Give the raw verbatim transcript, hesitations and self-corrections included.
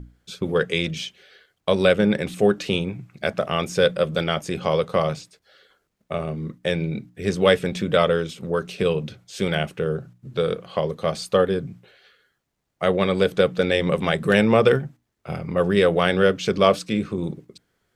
who were age eleven and fourteen at the onset of the Nazi Holocaust. Um, and his wife and two daughters were killed soon after the Holocaust started. I want to lift up the name of my grandmother, uh, Maria Weinreb Szydlowski, who